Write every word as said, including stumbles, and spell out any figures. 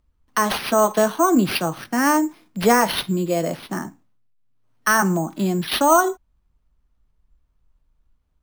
از ساقه ها می ساختن، جشن می گرفتن. اما امسال